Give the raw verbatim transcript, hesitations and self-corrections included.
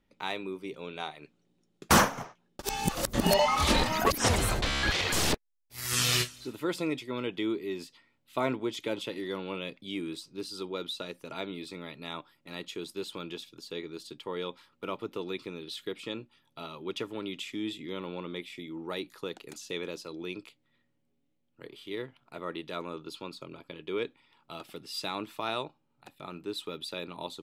iMovie oh nine. So the first thing that you're going to do is find which gunshot you're going to want to use. This is a website that I'm using right now, and I chose this one just for the sake of this tutorial, but I'll put the link in the description. Uh, whichever one you choose, you're going to want to make sure you right click and save it as a link right here. I've already downloaded this one, so I'm not going to do it. Uh, for the sound file, I found this website, and I'll also